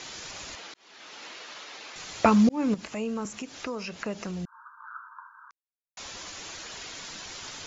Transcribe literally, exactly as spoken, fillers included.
По-моему, твои мозги тоже к этому.